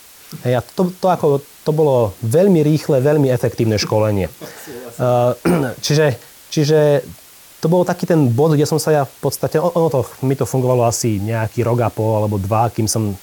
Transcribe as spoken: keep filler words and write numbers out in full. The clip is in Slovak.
Hej, a to, to, ako, to bolo veľmi rýchle, veľmi efektívne školenie. Čiže, čiže to bol taký ten bod, kde som sa ja v podstate, ono to, mi to fungovalo asi nejaký rok a pol alebo dva, kým som